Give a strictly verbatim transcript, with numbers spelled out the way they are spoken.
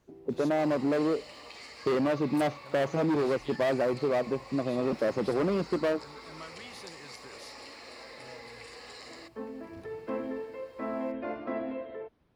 इतना मतलब फेमस, इतना पैसा भी होगा इसके पास, जाहिर सी बात है, इतना फेमस है, पैसा तो हो नहीं इसके पास।